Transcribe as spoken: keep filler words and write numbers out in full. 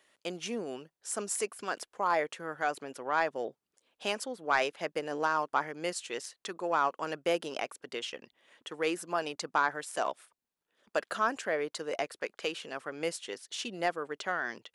In June, some six months prior to her husband's arrival, Hansel's wife had been allowed by her mistress to go out on a begging expedition to raise money to buy herself. But contrary to the expectation of her mistress, she never returned.